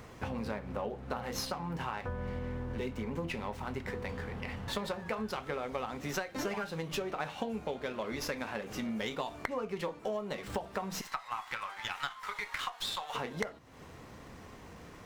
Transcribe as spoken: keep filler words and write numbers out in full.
控制唔到，但係心態你點都仲有翻啲決定權嘅。送上今集嘅兩個冷知識：世界上面最大胸部嘅女性啊，係嚟自美國一位叫做安妮霍金斯特納嘅女人啊，佢嘅級數係一。